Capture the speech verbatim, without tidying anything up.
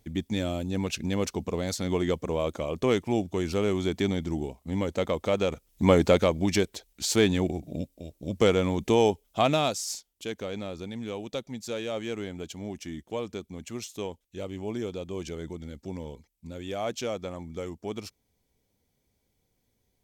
bitnija Njemoč, njemačko prvenstvo nego Liga prvaka, ali to je klub koji žele uzeti jedno i drugo. Imaju takav kadar, imaju takav budžet, sve je u, u, upereno u to, a nas čeka jedna zanimljiva utakmica. Ja vjerujem da ćemo ući kvalitetno, čvrsto. Ja bih volio da dođe ove godine puno navijača, da nam daju podršku.